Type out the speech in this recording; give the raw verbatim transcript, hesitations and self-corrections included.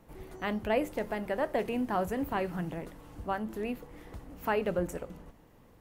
and price చెప్పాను కదా thirteen thousand five hundred one three five double zero